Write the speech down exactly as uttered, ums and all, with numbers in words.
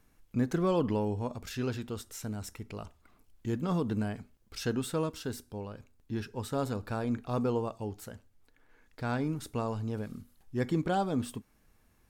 Netrvalo dlouho a příležitost se naskytla. Jednoho dne předusela přes pole, jež osázel Káin Ábelova ovce. Káin vzplál hněvem. Jakým právem vstup...